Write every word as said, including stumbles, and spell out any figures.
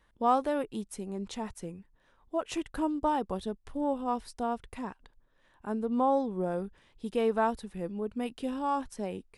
While they were eating and chatting, what should come by but a poor half-starved cat, and the moral row he gave out of him would make your heart ache.